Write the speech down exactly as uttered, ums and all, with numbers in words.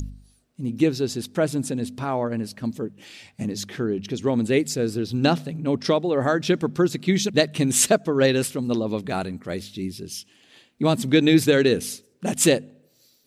And he gives us his presence and his power and his comfort and his courage. Because Romans eight says there's nothing, no trouble or hardship or persecution that can separate us from the love of God in Christ Jesus. You want some good news? There it is. That's it.